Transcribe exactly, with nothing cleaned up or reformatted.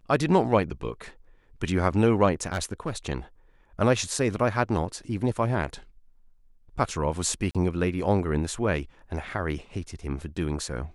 I did not write the book, but you have no right to ask the question, and I should say that I had not, even if I had." Pateroff was speaking of Lady Ongar in this way, and Harry hated him for doing so.